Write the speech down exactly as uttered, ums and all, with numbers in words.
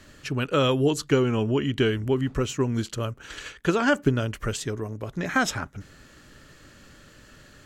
She went, uh, what's going on? What are you doing? What have you pressed wrong this time? Because I have been known to press the odd wrong button. It has happened.